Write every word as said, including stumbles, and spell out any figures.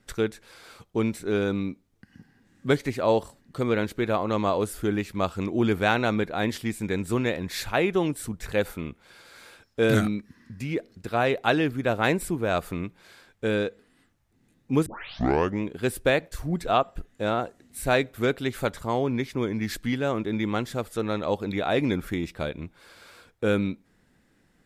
tritt. Und ähm, möchte ich auch, können wir dann später auch nochmal ausführlich machen, Ole Werner mit einschließen, denn so eine Entscheidung zu treffen, ähm, ja. die drei alle wieder reinzuwerfen, äh, muss ich sagen, Respekt, Hut ab, ja, zeigt wirklich Vertrauen nicht nur in die Spieler und in die Mannschaft, sondern auch in die eigenen Fähigkeiten. Ähm,